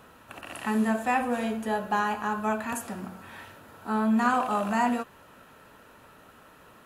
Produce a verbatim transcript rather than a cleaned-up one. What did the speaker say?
and favored by our customer. Uh, now a value